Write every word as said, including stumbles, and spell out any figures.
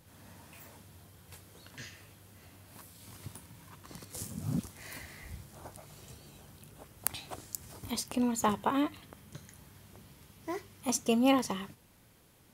Es krim rasa apa? Hah? Es krimnya rasa apa?